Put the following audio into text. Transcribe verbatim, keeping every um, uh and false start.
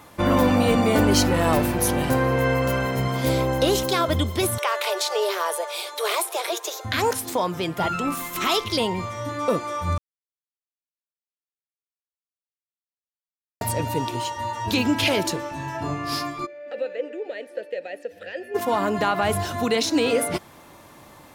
Blumen gehen mir nicht mehr auf den Zweck. Ich glaube, du bist gar kein Schneehase. Du hast ja richtig Angst vorm Winter, du Feigling. Oh. Empfindlich. Gegen Kälte. Aber wenn du meinst, dass der weiße Fransenvorhang da weiß, wo der Schnee ist...